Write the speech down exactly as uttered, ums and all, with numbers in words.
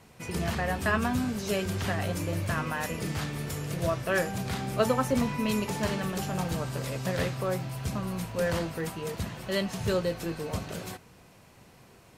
Kasi nga, parang tamang jelly siya and then tama rin water. Although kasi may, may mix na rin naman siya ng water eh. Pero I poured somewhere over here and then filled it with water.